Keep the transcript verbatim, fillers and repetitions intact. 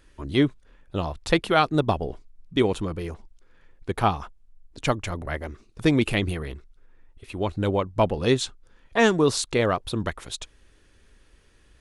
on you, and I'll take you out in the bubble, the automobile, the car, the chug-chug wagon, the thing we came here in, if you want to know what bubble is, and we'll scare up some breakfast.